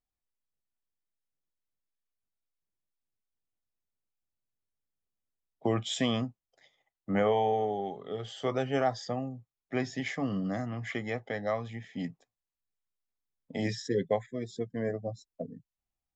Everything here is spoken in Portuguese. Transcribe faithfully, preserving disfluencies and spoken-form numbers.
Curto sim. Meu, eu sou da geração PlayStation um, né? Não cheguei a pegar os de fita. E você, qual foi o seu primeiro console?